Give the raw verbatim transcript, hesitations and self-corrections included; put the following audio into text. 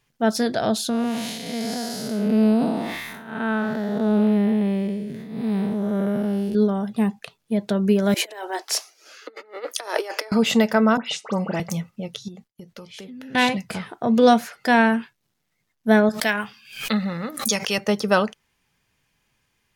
dvacet osm nějak je to bílý šravec. A jakého šneka máš konkrétně? Jaký je to typ šnek, šneka? Oblovka velká. Uh-huh. Jak je teď velký?